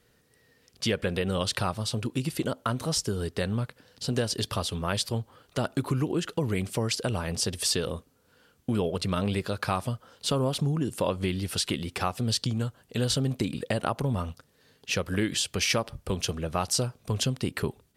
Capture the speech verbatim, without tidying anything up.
De har blandt andet også kaffer, som du ikke finder andre steder i Danmark, som deres Espresso Maestro, der er økologisk og Rainforest Alliance certificeret. Udover de mange lækre kaffer, så har du også mulighed for at vælge forskellige kaffemaskiner eller som en del af et abonnement. Shop løs på shop punktum lavazza punktum d k.